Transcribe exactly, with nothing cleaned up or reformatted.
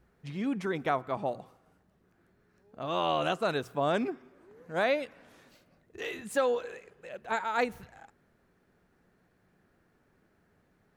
Do you drink alcohol? Oh, that's not as fun, right? So I, I